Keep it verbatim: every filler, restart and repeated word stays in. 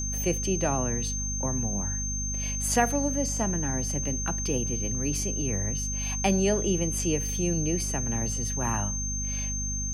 fifty dollars or more. Several of the seminars have been updated in recent years, and you'll even see a few new seminars as well.